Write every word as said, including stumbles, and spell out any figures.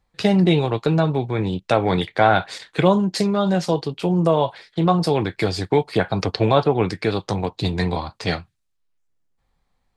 해피엔딩으로 끝난 부분이 있다 보니까 그런 측면에서도 좀 더 희망적으로 느껴지고 그게 약간 더 동화적으로 느껴졌던 것도 있는 것 같아요.